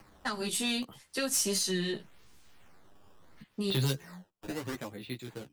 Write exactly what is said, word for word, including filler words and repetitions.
想回去，就其实你就是这个回想回去，就是